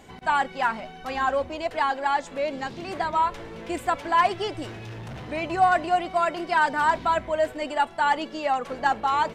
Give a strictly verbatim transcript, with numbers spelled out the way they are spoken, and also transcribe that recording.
गिरफ्तार किया है। वहीं आरोपी ने प्रयागराज में नकली दवा की सप्लाई की थी। वीडियो ऑडियो रिकॉर्डिंग के आधार पर पुलिस ने गिरफ्तारी की है और खुलदाबाद